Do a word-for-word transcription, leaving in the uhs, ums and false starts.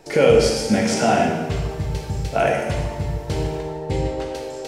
Coast next time. Bye.